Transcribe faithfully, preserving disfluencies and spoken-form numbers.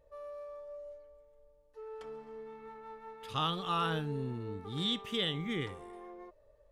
长安一片月，